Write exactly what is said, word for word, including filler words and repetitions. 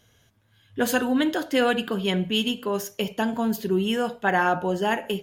Los argumentos teóricos y empíricos están construidos para apoyar esta